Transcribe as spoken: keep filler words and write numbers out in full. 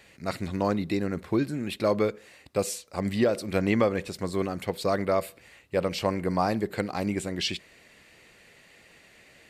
nach, nach neuen Ideen und Impulsen. Und ich glaube, das haben wir als Unternehmer, wenn ich das mal so in einem Topf sagen darf, ja dann schon gemein. Wir können einiges an Geschichten